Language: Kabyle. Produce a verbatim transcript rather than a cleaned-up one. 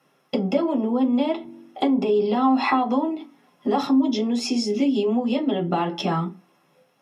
Ddaw n wannar anda yella uḥaḍun, d axmuǧ n usizdeg immug am lberka.